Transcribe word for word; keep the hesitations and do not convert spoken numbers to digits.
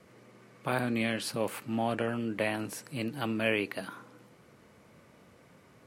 Pioneers of modern dance in America.